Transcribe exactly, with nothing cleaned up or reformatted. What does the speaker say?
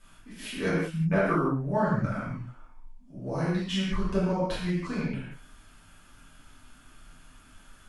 If you have never worn them, why did you put them out to be cleaned?